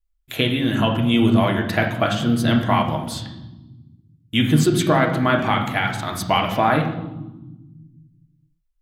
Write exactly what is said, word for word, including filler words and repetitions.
communicating and helping you with all your tech questions and problems. You can subscribe to my podcast on Spotify,